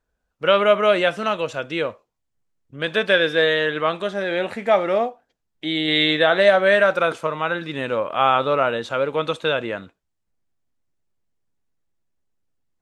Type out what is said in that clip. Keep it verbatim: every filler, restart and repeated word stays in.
Bro, bro, bro, y haz una cosa, tío. Métete desde el banco ese de Bélgica, bro, y dale a ver a transformar el dinero a dólares, a ver cuántos te darían.